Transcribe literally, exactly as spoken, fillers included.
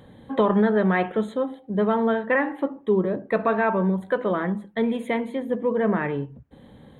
Torna de Microsoft davant la gran factura que pagàvem els catalans en llicències de programari.